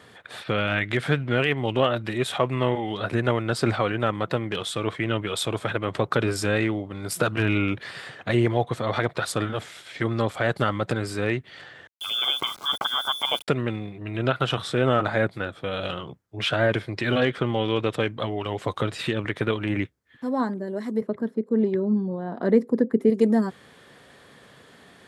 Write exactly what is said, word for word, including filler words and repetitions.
فجه في دماغي موضوع قد ايه صحابنا واهلنا والناس اللي حوالينا عامه بيأثروا فينا وبيأثروا في احنا بنفكر ازاي وبنستقبل ال- اي موقف او حاجه بتحصل لنا في يومنا وفي حياتنا عامه ازاي اكتر من مننا احنا شخصيا على حياتنا. فمش عارف انت ايه رأيك في الموضوع ده؟ طيب او لو فكرتي فيه قبل كده قوليلي. طبعًا، ده الواحد بيفكّر فيه كل يوم، وقريت كُتب كتير جدًا عن